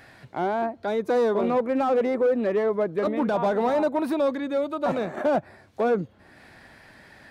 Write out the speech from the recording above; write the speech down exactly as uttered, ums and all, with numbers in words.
કઈ ચાહે નોકરી ના કરી કોઈ નરે બુઢા ભાગમાં એને કોણ સી નોકરી દેવો તો તને કોઈ